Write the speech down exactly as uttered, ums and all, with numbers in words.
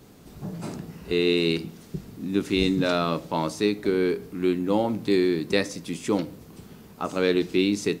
Et nous venons penser que le nombre d'institutions à travers le pays s'est